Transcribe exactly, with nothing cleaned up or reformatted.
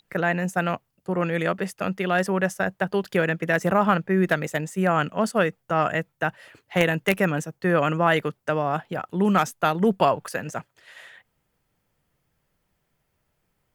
Mykkäläinen sanoi Turun yliopiston tilaisuudessa, että tutkijoiden pitäisi rahan pyytämisen sijaan osoittaa, että heidän tekemänsä työ on vaikuttavaa ja lunastaa lupauksensa.